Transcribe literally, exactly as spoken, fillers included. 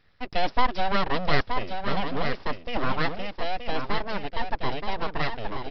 કેસર જેવા રંગ આપે અને મૂળ શક્તિ હોવાથી તે કેસરના વિકલ્પ તરીકે વપરાતી